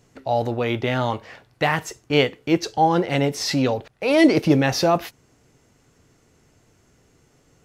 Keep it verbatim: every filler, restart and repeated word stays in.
all the way down. That's it. It's on and it's sealed. And if you mess up,